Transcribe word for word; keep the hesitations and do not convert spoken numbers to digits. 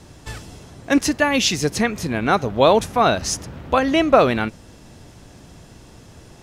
And today she's attempting another world first by limboing under